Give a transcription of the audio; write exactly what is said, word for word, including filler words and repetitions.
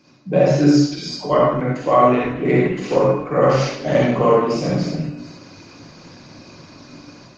Bassist Scott MacFarlane played for Crush and Gordie Sampson.